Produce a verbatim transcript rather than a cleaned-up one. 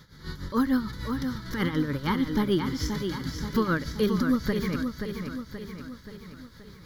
Oro, oro para L'Oréal París, por El Dúo Perfecto.